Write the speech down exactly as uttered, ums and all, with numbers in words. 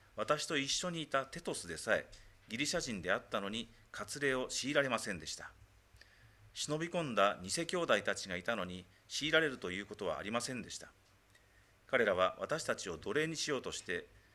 私と一緒にいたテトスでさえ、ギリシャ人であったのに割礼を強いられませんでした。忍び込んだ偽兄弟たちがいたのに強いられるということはありませんでした。彼らは私たちを奴隷にしようとして、